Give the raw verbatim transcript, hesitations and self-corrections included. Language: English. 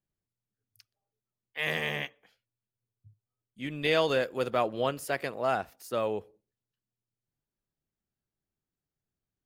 Eh. You nailed it with about one second left. So